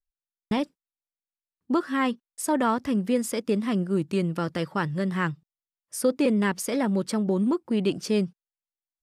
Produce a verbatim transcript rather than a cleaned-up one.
Bước hai, sau đó thành viên sẽ tiến hành gửi tiền vào tài khoản ngân hàng. Số tiền nạp sẽ là một trong bốn mức quy định trên.